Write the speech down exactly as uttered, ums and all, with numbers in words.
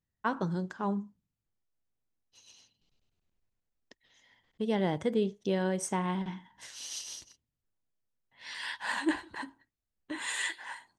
Có còn hơn không. Lý do là thích đi chơi xa.